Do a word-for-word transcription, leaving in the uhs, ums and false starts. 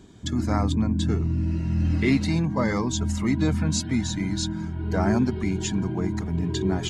two thousand two. eighteen whales of three different species die on the beach in the wake of an international